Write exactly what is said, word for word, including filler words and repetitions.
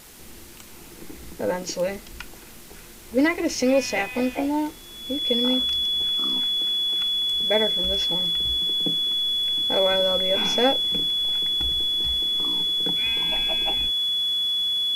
Eventually. We're not gonna single sapling from that? Are you kidding me? Better from this one. Otherwise I'll be upset.